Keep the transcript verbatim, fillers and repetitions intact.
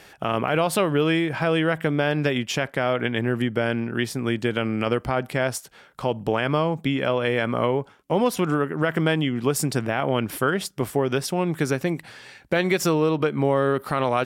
Um, I'd also really highly recommend that you check out an interview Ben recently did on another podcast called Blamo, B L A M O. Almost would re- recommend you listen to that one first before this one, because I think Ben gets a little bit more chronological